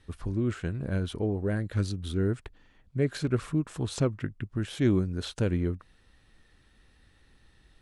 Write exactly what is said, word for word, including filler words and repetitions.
The pollution, as O. Rank has observed, makes it a fruitful subject to pursue in the study of